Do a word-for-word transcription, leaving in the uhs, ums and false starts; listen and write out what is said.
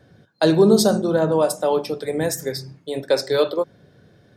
Algunos han durado hasta ocho trimestres, mientras que otros